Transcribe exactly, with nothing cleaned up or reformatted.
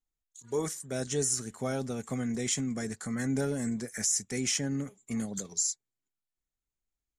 Both badges required a recommendation by the commander and a citation in orders.